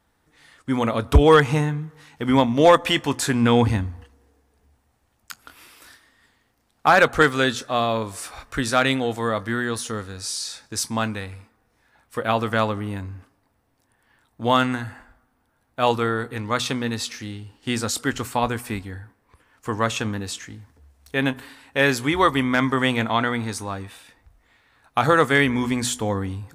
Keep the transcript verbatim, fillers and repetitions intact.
We want to adore Him, and we want more people to know Him. I had a privilege of presiding over a burial service this Monday for Elder Valerian. One elder in Russian ministry, he's a spiritual father figure for Russian ministry. And as we were remembering and honoring his life, I heard a very moving story